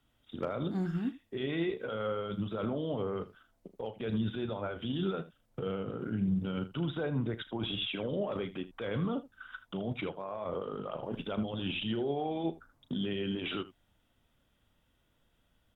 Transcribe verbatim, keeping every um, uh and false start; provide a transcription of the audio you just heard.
Mmh. Et euh, nous allons euh, organiser dans la ville euh, une douzaine d'expositions avec des thèmes. Donc il y aura euh, alors évidemment les J O, les, les Jeux